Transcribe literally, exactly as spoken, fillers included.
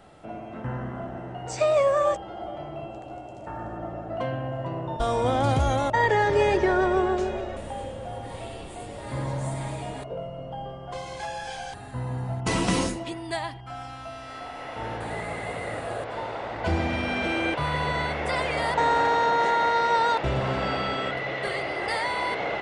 사랑해요. 빛나